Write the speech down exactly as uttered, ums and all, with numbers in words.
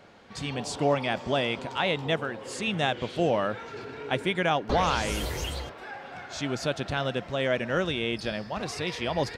Team in scoring at Blake. I had never seen that before. I figured out why she was such a talented player at an early age, and I want to say she almost